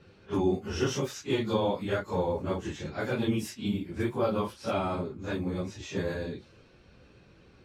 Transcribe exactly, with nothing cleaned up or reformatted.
Rzeszowskiego jako nauczyciel akademicki, wykładowca zajmujący się